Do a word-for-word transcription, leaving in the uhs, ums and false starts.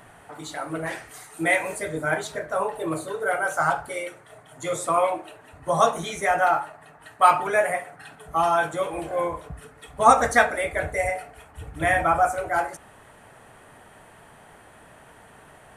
अभी शाम मनाए। मैं उनसे गुजारिश करता हूं कि मसूद राना साहब के जो सॉन्ग बहुत ही ज़्यादा पॉपुलर है और जो उनको बहुत अच्छा प्ले करते हैं, मैं बाबा सलम कादरी